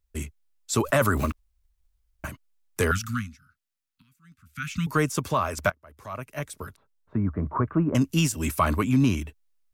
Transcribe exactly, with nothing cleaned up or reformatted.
so everyone. There's Grainger, offering professional-grade supplies backed by product experts, so you can quickly and easily find what you need.